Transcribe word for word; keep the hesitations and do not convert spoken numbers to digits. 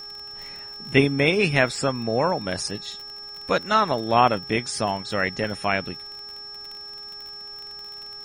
They may have some moral message, but not a lot of big songs are identifiably